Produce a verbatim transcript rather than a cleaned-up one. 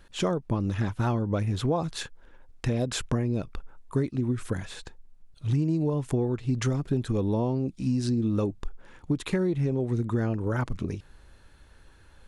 Sharp on the half hour by his watch, Tad sprang up, greatly refreshed. Leaning well forward, he dropped into a long, easy lope, which carried him over the ground rapidly.